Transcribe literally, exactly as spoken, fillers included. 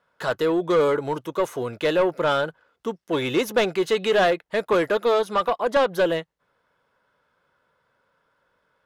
खातें उगड म्हूण तुका फोन केल्या उपरांत तूं पयलींच बँकेचें गिरायक हें कळटकच म्हाका अजाप जालें.